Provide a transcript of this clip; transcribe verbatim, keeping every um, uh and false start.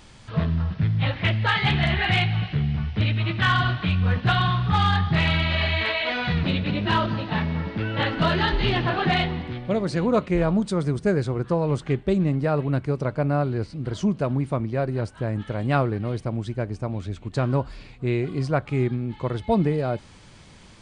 El gesto alegre del bebé, piripiriflauti, con Don José, piripiriflautica, las golondrinas al volver. Bueno, pues seguro que a muchos de ustedes, sobre todo a los que peinen ya alguna que otra cana, les resulta muy familiar y hasta entrañable, ¿no? Esta música que estamos escuchando eh, es la que corresponde a